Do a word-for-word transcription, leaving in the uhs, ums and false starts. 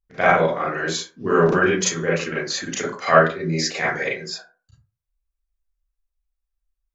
battle honors were awarded to regiments who took part in these campaigns.